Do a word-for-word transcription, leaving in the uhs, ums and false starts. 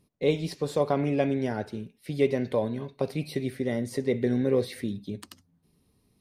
Egli sposò Camilla Miniati, figlia di Antonio, patrizio di Firenze ed ebbe numerosi figli.